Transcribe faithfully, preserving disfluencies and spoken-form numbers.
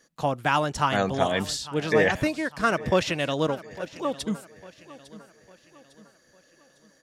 called Valentine Bluffs, which is like, yeah. I think you're kind of pushing it a little, a little too